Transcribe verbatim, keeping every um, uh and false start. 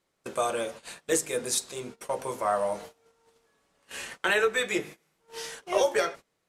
about it. Let's get this thing proper viral. And hello baby, I hope you're